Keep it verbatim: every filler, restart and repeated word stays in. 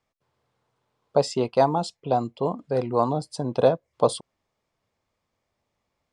Pasiekiamas plentu Veliuonos centre pasukus į kairę.